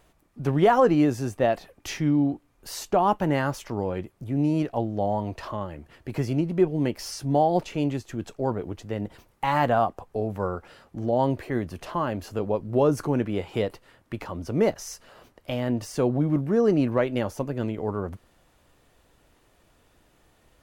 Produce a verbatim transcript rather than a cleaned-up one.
the reality is, is that to stop an asteroid, you need a long time, because you need to be able to make small changes to its orbit, which then add up over long periods of time so that what was going to be a hit becomes a miss. And so we would really need right now something on the order of